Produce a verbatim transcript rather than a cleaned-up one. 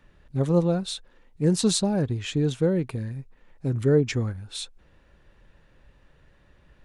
Nevertheless, in society she is very gay and very joyous.